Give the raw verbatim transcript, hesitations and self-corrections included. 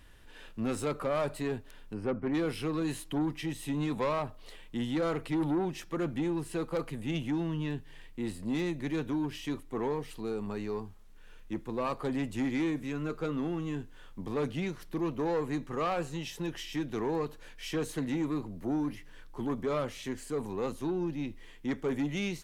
На закате забрезжила из тучи синева, и яркий луч пробился, как в июне, из дней грядущих в прошлое мое. И плакали деревья накануне благих трудов и праздничных щедрот, счастливых бурь, клубящихся в лазури, и повелись